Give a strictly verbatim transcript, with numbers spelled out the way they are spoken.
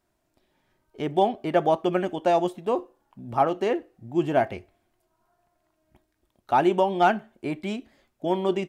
এবং এটা বর্তমানে কোথায় অবস্থিত? ভারতের গুজরাটে। কালীবঙ্গান এটি কোন নদীর